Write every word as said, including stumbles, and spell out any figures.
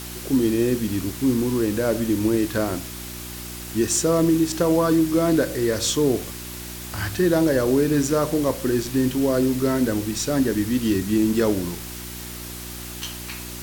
kkumi n'ebiri lukumi mu lwenda abiri mu etaano ye Ssaabaminisita wa Uganda eyasooka ate era nga yaweerezaako nga pulezidenti wa Uganda mu bisanja bibiri eby'enjawulo.